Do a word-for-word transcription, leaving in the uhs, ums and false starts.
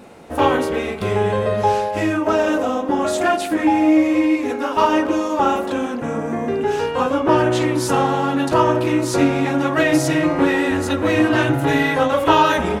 Farms begin, here where the moors stretch free in the high blue afternoon, while the marching sun and talking sea and the racing winds that wheel and flee on the flying